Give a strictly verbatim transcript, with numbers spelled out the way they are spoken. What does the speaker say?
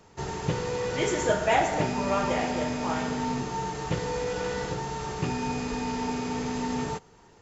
This is the best tempura that I can find.